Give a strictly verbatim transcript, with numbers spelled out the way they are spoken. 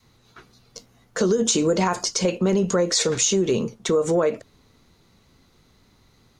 Colucci would have to take many breaks from shooting to avoid